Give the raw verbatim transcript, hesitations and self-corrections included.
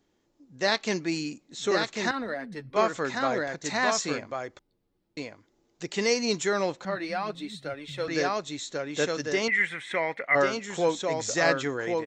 that can be sort that of counteracted, buffered, counteracted by potassium. By potassium. The Canadian Journal of Cardiology study showed that, that, study showed that the that dangers of salt are, quote, salt exaggerated. Are, quote,